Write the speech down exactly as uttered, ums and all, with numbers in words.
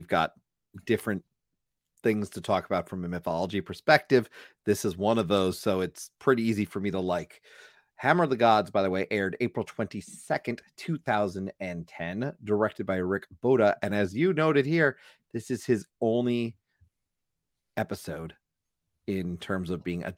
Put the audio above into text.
we've got different things to talk about from a mythology perspective. This is one of those, so it's pretty easy for me to like. Hammer of the Gods, by the way, aired April twenty-second, two thousand ten, directed by Rick Boda. And as you noted here, this is his only episode in terms of being a